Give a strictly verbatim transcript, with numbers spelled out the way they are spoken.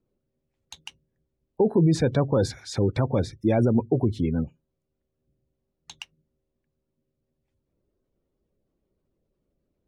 Uku bisa takwas sau takwas ya zama uku kenan.